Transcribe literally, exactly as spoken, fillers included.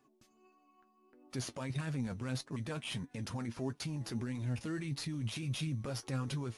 Despite having a breast reduction in twenty fourteen to bring her thirty-two kilogram bust down to a